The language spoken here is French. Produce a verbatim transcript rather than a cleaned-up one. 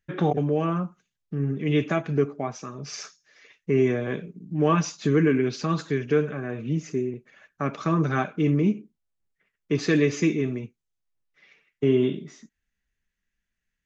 pour moi, mmh, une étape de croissance et heu, moi, si tu veux, le le sens que je donne à la vie, c'est apprendre à aimer et se laisser aimer et